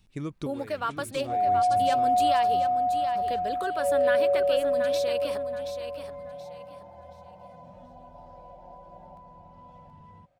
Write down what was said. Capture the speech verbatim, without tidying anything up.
हू मूंखे वापसि ॾे, इहा मुंहिंजी आहे, मूंखे बिल्कुलु पसंदि नाहे त केरु मुंहिंजी शइ खे